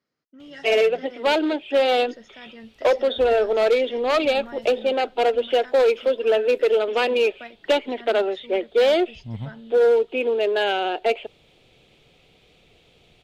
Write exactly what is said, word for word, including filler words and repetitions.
Ε, το φεστιβάλ μας, ε, όπως γνωρίζουν όλοι, έχουν, έχει ένα παραδοσιακό ύφος, δηλαδή περιλαμβάνει τέχνες παραδοσιακές mm-hmm. που τείνουν να έξα